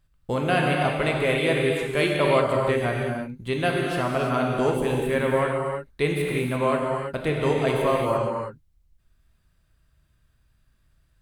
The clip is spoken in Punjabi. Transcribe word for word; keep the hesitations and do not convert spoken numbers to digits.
ਉਨ੍ਹਾਂ ਨੇ ਆਪਣੇ ਕੈਰੀਅਰ ਵਿੱਚ ਕਈ ਅਵਾਰਡ ਜਿੱਤੇ ਹਨ, ਜਿਨ੍ਹਾਂ ਵਿੱਚ ਸ਼ਾਮਲ ਹਨ ਦੋ ਫਿਲਮਫੇਅਰ ਅਵਾਰਡ, ਤਿੰਨ ਸਕ੍ਰੀਨ ਅਵਾਰਡ ਅਤੇ ਦੋ ਆਈਫਾ ਅਵਾਰਡ।